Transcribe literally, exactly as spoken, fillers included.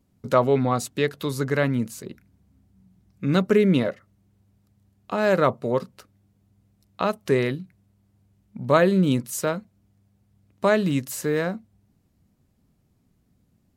бытовому аспекту за границей. Например, аэропорт, отель, больница, полиция.